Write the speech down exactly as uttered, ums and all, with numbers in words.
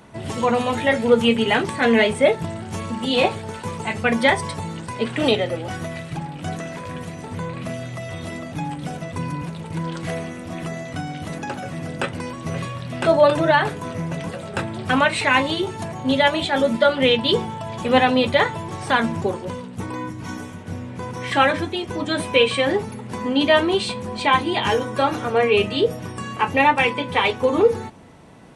গরম মশলার গুঁড়ো দিয়ে দিলাম সানরাইজের, দিয়ে একবার জাস্ট একটু নেড়ে দেবো। তো বন্ধুরা, আমার শাহী নিরামিষ আলুর দম রেডি। এবার আমি এটা সার্ভ করব। সরস্বতী পুজো স্পেশাল নিরামিষ শাহী আলুর দম আমার রেডি। আপনারা বাড়িতে ট্রাই করুন।